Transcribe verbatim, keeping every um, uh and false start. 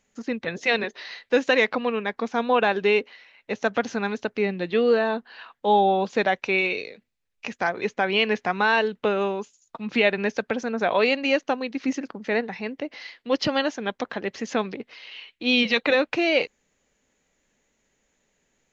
sus intenciones. Entonces estaría como en una cosa moral de esta persona me está pidiendo ayuda o será que, que está, está bien, está mal, puedo s- confiar en esta persona. O sea, hoy en día está muy difícil confiar en la gente, mucho menos en apocalipsis zombie. Y yo creo que